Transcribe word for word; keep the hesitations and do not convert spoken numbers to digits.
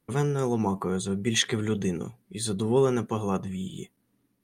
Венною ломакою завбільшки в людину й задоволено погладив її.